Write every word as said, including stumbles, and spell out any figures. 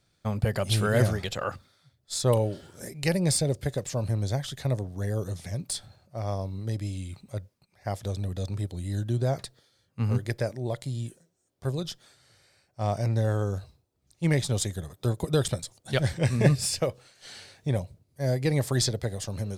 own pickups for yeah. every guitar. So getting a set of pickups from him is actually kind of a rare event. Um, maybe a half a dozen to a dozen people a year do that mm-hmm. or get that lucky privilege. Uh, and they're, he makes no secret of it. They're, they're expensive. Yep. Mm-hmm. So, you know, uh, getting a free set of pickups from him is,